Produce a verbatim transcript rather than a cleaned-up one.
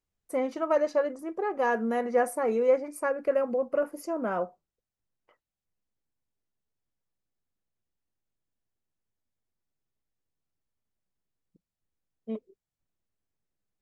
Sim, a gente não vai deixar ele desempregado, né? Ele já saiu e a gente sabe que ele é um bom profissional.